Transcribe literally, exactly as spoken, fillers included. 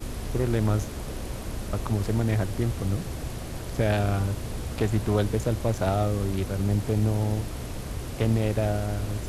problemas a cómo se maneja el tiempo, ¿no? O sea, que si tú vuelves al pasado y realmente no generas